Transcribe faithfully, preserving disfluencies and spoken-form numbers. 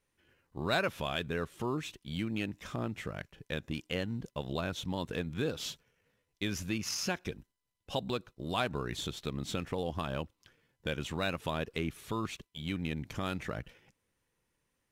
ratified their first union contract at the end of last month, and this is the second public library system in Central Ohio that has ratified a first union contract.